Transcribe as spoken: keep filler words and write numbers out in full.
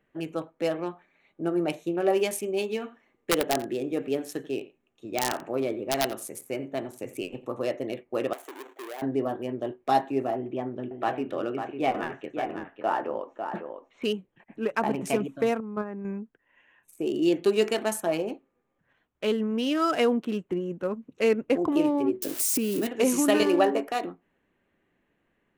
mis dos perros, no me imagino la vida sin ellos, pero también yo pienso que, que ya voy a llegar a los sesenta, no sé si después voy a tener cuerpo para seguir cuidando y barriendo el patio y baldeando el patio y todo lo que se llama, que salen caro, caro. Sí, le- Salen aparte se caritos. enferman. Sí, ¿y el tuyo qué raza es? El mío es un quiltrito. em, es Un como, quiltrito. sí, Bueno, pues es si salen igual de una, caro.